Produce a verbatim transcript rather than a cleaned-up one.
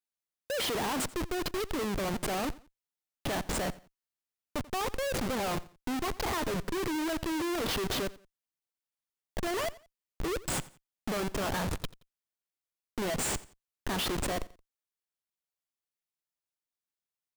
You should ask before taking them, sir, Jack said. If all goes well, we hope to have a good working relationship. Can I? Oops, Bonzo asked. Yes, Ashley said.